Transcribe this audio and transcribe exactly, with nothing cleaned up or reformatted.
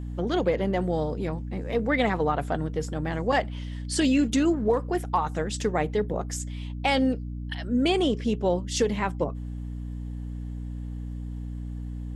a little bit, and then we'll, you know, we're going to have a lot of fun with this no matter what. So you do work with authors to write their books, and many people should have books.